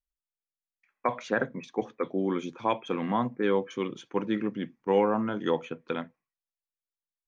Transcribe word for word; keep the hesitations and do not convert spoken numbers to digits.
Kaks järgmist kohta kuulusid Haapsalu maanteejooksul spordiklubi ProRunner jooksjatele.